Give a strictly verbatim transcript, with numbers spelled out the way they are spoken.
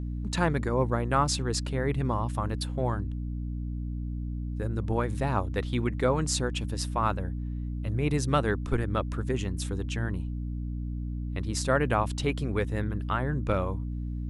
Time ago, a rhinoceros carried him off on its horn. Then the boy vowed that he would go in search of his father and made his mother put him up provisions for the journey. And he started off taking with him an iron bow